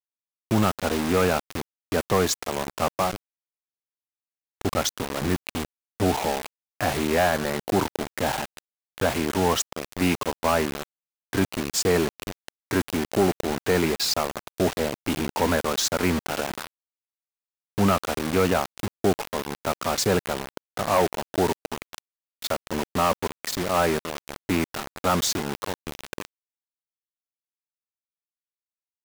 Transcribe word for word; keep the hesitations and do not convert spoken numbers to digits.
Punakarin Jojaki ja Toistalon Tapani. Kukas tuolla nykin, ruhoo, ähi ääneen kurkun kähät, lähi ruoston viikon vaijon, rykii selki, rykii kulkuun teljessalvat puheen pihin komeroissa rintaränä. Punakarin Jojaki puhvolun takaa selkälotetta aukon kurkun, sattunut naapuriksi Airon ja Piitan Ramsinnikon.